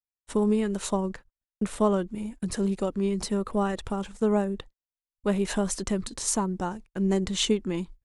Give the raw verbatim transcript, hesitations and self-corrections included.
for me in the fog, and followed me until he got me into a quiet part of the road, where he first attempted to sandbag and then to shoot me,